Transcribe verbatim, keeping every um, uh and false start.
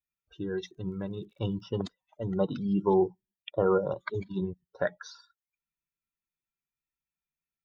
appears in many ancient and medieval era Indian texts.